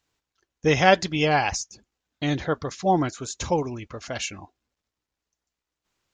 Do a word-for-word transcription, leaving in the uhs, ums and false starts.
They had to be asked, and her performance was totally professional.